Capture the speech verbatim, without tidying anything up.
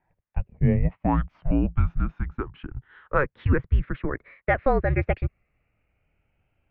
That's right. Qualified Small Business Exemption. Uh, Q S B for short. That falls under Section